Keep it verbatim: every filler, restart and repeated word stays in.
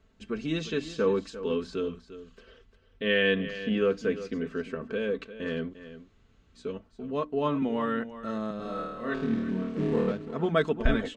but he is just so explosive, and he looks like he's gonna be a first round pick. And so one, one more. Uh, how about Michael Penix